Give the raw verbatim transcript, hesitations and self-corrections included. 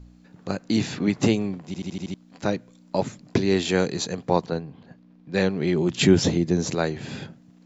But if we think the type of pleasure is important, then we would choose Hayden's life.